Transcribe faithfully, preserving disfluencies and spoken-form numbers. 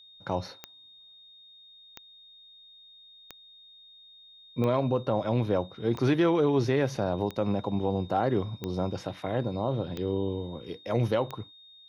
calça. Não é um botão, é um velcro. Eu, inclusive, eu, eu usei essa, voltando, né, como voluntário, usando essa farda nova, eu, é um velcro.